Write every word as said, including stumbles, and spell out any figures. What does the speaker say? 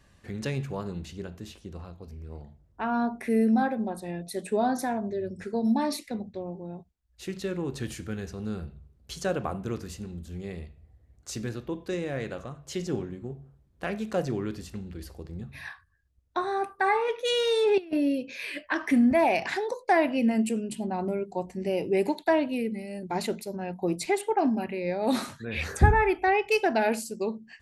굉장히 좋아하는 음식이란 뜻이기도 하거든요. 아, 그 말은 맞아요. 제가 좋아하는 사람들은 그것만 시켜 먹더라고요. 실제로 제 주변에서는 피자를 만들어 드시는 분 중에 집에서 또띠아에다가 치즈 올리고 딸기까지 올려 드시는 분도 있었거든요. 아, 딸기. 아, 근데 한국 딸기는 좀 전 안 어울릴 것 같은데 외국 딸기는 맛이 없잖아요. 거의 채소란 말이에요. 네. 차라리 딸기가 나을 수도.